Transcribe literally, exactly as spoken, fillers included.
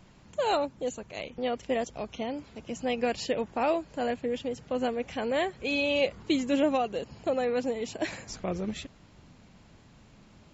To jest okej. Okay. Nie otwierać okien. Jak jest najgorszy upał, to lepiej już mieć pozamykane i pić dużo wody. To najważniejsze. Zgadzam się.